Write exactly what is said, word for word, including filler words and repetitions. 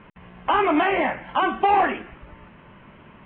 I'm a man. I'm forty.